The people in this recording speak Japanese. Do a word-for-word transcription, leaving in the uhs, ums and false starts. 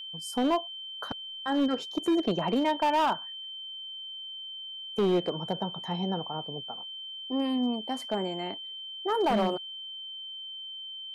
その感情を引き続きやりながらっていうとまたなんか大変なのかなと思ったの。うん、確かにね。なんだろうな。うん